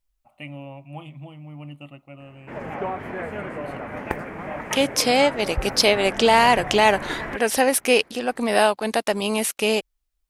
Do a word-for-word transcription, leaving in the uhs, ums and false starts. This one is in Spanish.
Tengo muy, muy, muy bonitos recuerdos de, de ese recorrido. Qué chévere, qué chévere, claro, claro. Pero sabes que yo lo que me he dado cuenta también es que